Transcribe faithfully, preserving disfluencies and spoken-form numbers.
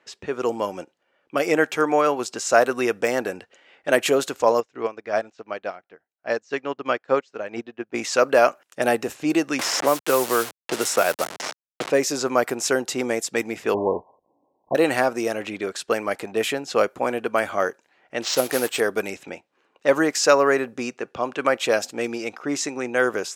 This pivotal moment, my inner turmoil was decidedly abandoned, and I chose to follow through on the guidance of my doctor. I had signaled to my coach that I needed to be subbed out, and I defeatedly slumped over to the sidelines. The faces of my concerned teammates made me feel woe. I didn't have the energy to explain my condition, so I pointed to my heart and sunk in the chair beneath me. Every accelerated beat that pumped in my chest made me increasingly nervous